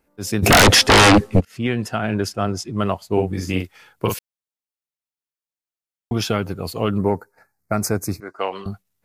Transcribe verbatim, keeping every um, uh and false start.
Es sind Leitstellen in vielen Teilen des Landes immer noch so, wie sie zugeschaltet aus Oldenburg. Ganz herzlich willkommen.